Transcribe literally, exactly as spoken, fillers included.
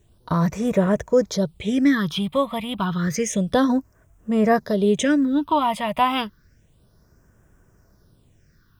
आधी रात को जब भी मैं अजीबोगरीब आवाजें सुनता हूँ, मेरा कलेजा मुंह को आ जाता है।